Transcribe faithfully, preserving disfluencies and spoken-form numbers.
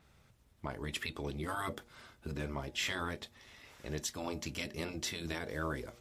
might reach people in Europe who then might share it, and it's going to get into that area.